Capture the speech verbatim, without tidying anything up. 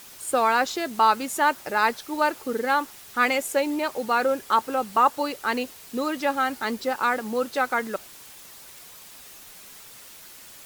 सोळाशे बावीसांत राजकुंवर खुर्राम हाणें सैन्य उबारून आपलो बापूय आनी नूरजहान हांचे आड मोर्चा काडलो.